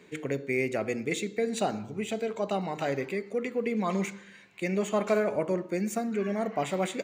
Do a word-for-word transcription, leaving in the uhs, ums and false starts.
করে পেয়ে যাবেন বেশি পেনশন। ভবিষ্যতের কথা মাথায় রেখে কোটি কোটি মানুষ কেন্দ্র সরকারের অটল পেনশন যোজনার পাশাপাশি